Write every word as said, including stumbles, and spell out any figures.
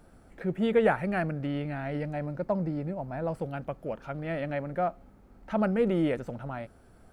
คือพี่ก็อยากให้งานมันดีไงยังไงมันก็ต้องดีนึกออกไหมเราส่งงานประกวดครั้งนี้ยังไงมันก็ถ้ามันไม่ดีจะส่งทำไม